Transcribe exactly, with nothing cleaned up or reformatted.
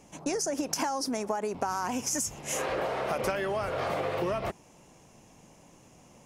Usually he tells me what he buys. I'll tell you what, we're up.